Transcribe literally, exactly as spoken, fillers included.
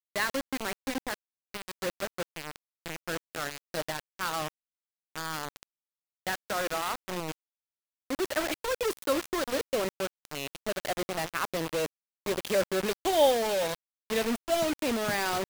that was when my kids had with when we first started. So that's how um, that started off. And it was, I feel like it was so short-lived, unfortunately, because of everything that happened with you know, the character of Nicole. You know, then Sloan came around,